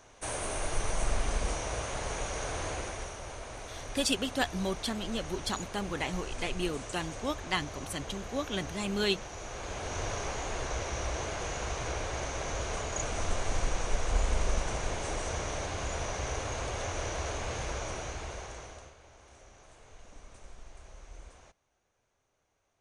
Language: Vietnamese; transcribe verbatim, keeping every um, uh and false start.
Thưa chị Bích Thuận, một trong những nhiệm vụ trọng tâm của Đại hội đại biểu toàn quốc Đảng Cộng sản Trung Quốc lần thứ hai mươi